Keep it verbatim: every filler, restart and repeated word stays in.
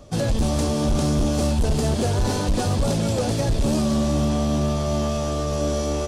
Ternyata kau menduakanku.